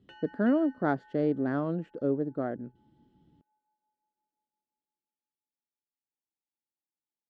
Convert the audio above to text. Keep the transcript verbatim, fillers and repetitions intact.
The Colonel and Crossjay lounged over the garden.